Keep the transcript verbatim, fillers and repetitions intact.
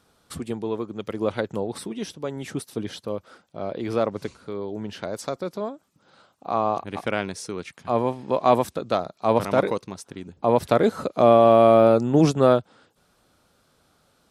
судьям было выгодно приглашать новых судей, чтобы они не чувствовали, что э, их заработок уменьшается от этого. А, Реферальная ссылочка. А, во, а, во, да, а, во-вторых, а во-вторых, э, нужно